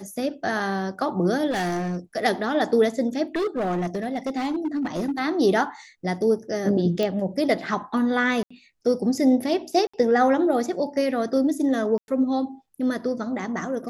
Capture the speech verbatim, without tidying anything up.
Sếp, ờ, có bữa là cái đợt đó là tôi đã xin phép trước rồi, là tôi nói là cái tháng tháng bảy tháng tám gì đó là tôi ờ, bị Ừ. kèm một cái lịch học online. Tôi cũng xin phép sếp từ lâu lắm rồi, sếp ok rồi tôi mới xin là work from home, nhưng mà tôi vẫn đảm bảo được